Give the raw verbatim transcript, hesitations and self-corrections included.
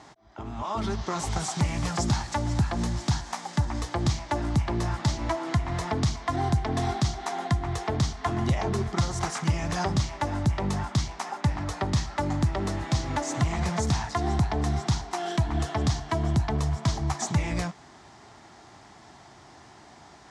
А может, просто сменим стать. А мне бы просто снегом, снегом стать. Снегом.